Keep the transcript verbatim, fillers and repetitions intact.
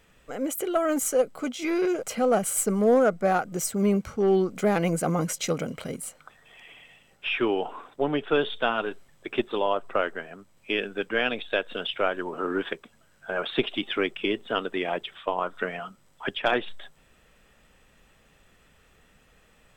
Mister Lawrence, uh, could you tell us more about the swimming pool drownings amongst children, please? Sure. When we first started the Kids Alive program, yeah, the drowning stats in Australia were horrific. There were sixty-three kids under the age of five drowned. I chased